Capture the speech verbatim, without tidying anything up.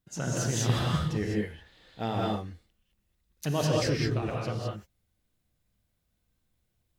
sense, you know, dude. Um, unless I trigger thought it was on.